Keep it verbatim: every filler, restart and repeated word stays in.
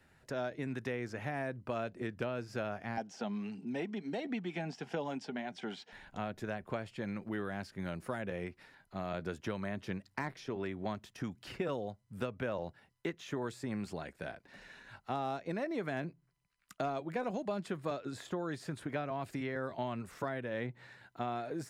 Uh, in the days ahead, but it does uh, add some, maybe maybe begins to fill in some answers uh, to that question we were asking on Friday. Uh, does Joe Manchin actually want to kill the bill? It sure seems like that. Uh, in any event, Uh, we got a whole bunch of uh, stories since we got off the air on Friday. Uh,